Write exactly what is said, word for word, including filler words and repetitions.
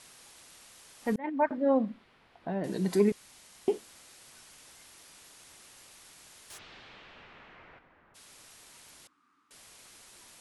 صدقني برضو. آه، بتقولي.